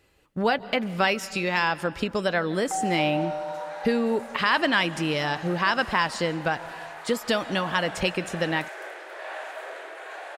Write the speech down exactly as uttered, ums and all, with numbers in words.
What advice do you have for people that are listening who have an idea, who have a passion, but just don't know how to take it to the next